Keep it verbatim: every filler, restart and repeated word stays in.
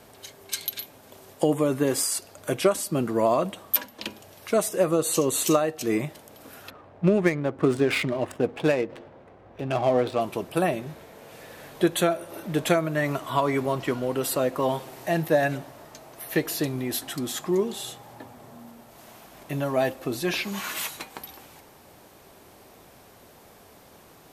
over this adjustment rod, just ever so slightly, moving the position of the plate in a horizontal plane, deter determining how you want your motorcycle, and then fixing these two screws in the right position.